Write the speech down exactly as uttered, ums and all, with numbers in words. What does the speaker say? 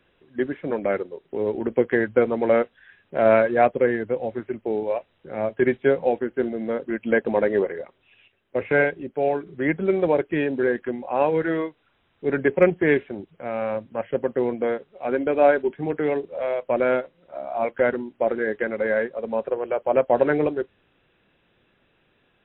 Division ഉണ്ടായിരുന്നു. ഉടുപ്പൊക്കെ ഇട്ട് നമ്മൾ യാത്ര ചെയ്ത് ഓഫീസിൽ പോവുക, തിരിച്ച് ഓഫീസിൽ നിന്ന് വീട്ടിലേക്ക് മടങ്ങി വരിക. പക്ഷേ ഇപ്പോൾ വീട്ടിൽ നിന്ന് വർക്ക് ചെയ്യുമ്പോഴേക്കും ആ ഒരു ഒരു ഡിഫറൻസിയേഷൻ നഷ്ടപ്പെട്ടുകൊണ്ട് അതിൻ്റെതായ ബുദ്ധിമുട്ടുകൾ പല ആൾക്കാരും പറഞ്ഞു കേൾക്കാനിടയായി. അത് മാത്രമല്ല പല പഠനങ്ങളും